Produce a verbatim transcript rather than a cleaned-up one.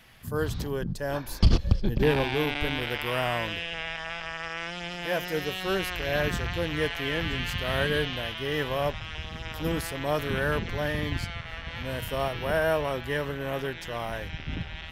First two attempts, it did a loop into the ground. After the first crash, I couldn't get the engine started, and I gave up, flew some other airplanes, and I thought, well, I'll give it another try.